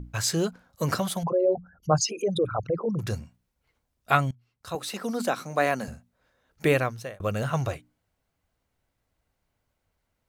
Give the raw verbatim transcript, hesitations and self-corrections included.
दासो ओंखाम संग्रायाव मासे एन्जर हाबनायखौ नुदों। आं खावसेखौनो जाखांबायानो, बेराम जायाबानो हामबाय।